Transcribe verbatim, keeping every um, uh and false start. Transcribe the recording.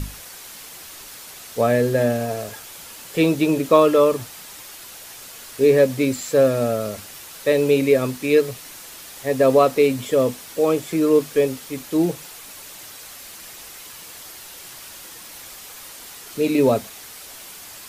While uh, changing the color, we have this uh, ten milliampere and a wattage of zero point zero two two milliwatt.